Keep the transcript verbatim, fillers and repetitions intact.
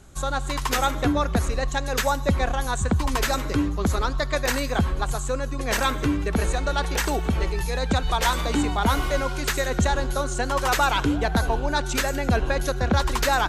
Son así ignorantes porque si le echan el guante querrán hacerte un mediante. Consonantes que denigran las acciones de un errante, despreciando la actitud de quien quiere echar pa'lante. Y si pa'lante no quisiera echar, entonces no grabara, y hasta con una chilena en el pecho te ratrillara.